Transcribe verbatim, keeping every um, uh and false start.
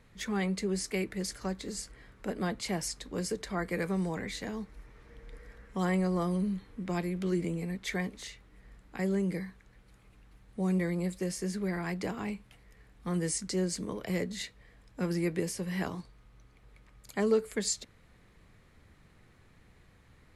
trying to escape his clutches, but my chest was the target of a mortar shell. Lying alone, body bleeding in a trench, I linger, wondering if this is where I die, on this dismal edge of the abyss of hell. I look for st-